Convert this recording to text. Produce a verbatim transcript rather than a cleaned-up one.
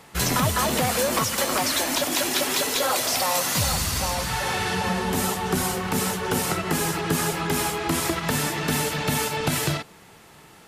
I, I get it. Ask the question. Jump, jump, jump, jump, jump style. Jump style.